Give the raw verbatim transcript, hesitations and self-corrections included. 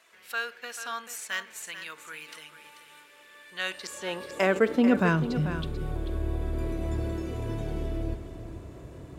Focus on sensing your breathing, noticing everything about it.